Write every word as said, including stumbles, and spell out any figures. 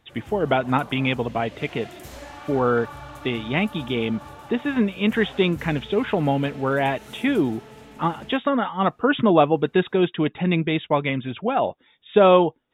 before about not being able to buy tickets for the Yankee game. This is an interesting kind of social moment we're at too, uh, just on a, on a personal level, but this goes to attending baseball games as well. So